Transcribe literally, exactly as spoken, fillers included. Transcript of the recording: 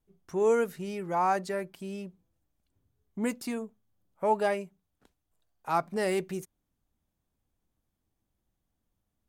पूर्व ही राजा की मृत्यु हो गई। आपने भी